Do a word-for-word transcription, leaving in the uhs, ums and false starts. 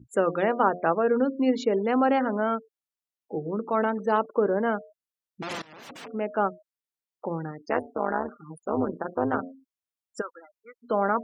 सगळें वातावरणूच निर्शेल्लें मरे हांगा. कोण कोणाक जाप करना, एकमेकांक. कोणाच्याच तोंडार हांसो म्हणटा तो ना. सगळ्यांचीच तोंडां